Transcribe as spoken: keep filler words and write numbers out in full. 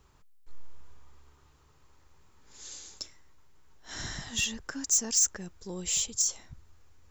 жк царская площадь